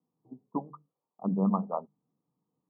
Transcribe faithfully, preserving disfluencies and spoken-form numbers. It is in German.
Richtung, an der man dann